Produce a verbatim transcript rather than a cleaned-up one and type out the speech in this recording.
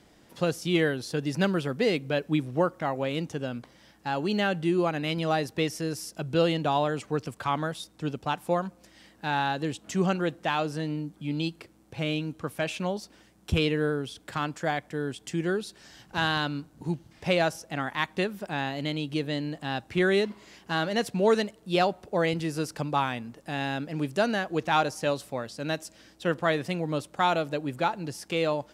plus years, so these numbers are big, but we've worked our way into them. Uh, we now do, on an annualized basis, a billion dollars worth of commerce through the platform. Uh, there's two hundred thousand unique paying professionals, caterers, contractors, tutors, um, who pay us and are active uh, in any given uh, period. Um, and that's more than Yelp or Angie's combined. Um, and we've done that without a sales force. And that's sort of probably the thing we're most proud of, that we've gotten to scale